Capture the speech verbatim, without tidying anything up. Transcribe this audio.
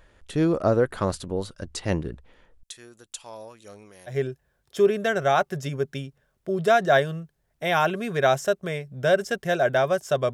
Two other constables attended to the tall young man. हिल चुरींदड़ राति जीवती पूॼा ॼायुनि ऐं आलिमी विरासत में दर्ज थियल अॾावत सबबि